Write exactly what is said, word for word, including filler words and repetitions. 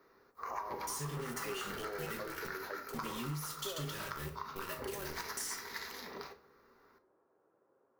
Sedimentation can be used to determine electrolytes.